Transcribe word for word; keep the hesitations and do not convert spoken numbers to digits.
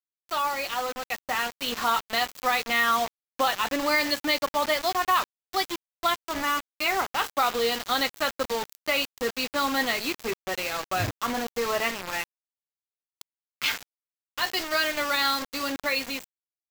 Sorry, I look like a sassy hot mess right now, but I've been wearing this makeup all day. Look, I got flaky flecks of mascara. That's probably an unacceptable state to be filming a YouTube video, but I'm gonna do it anyway. I've been running around doing crazy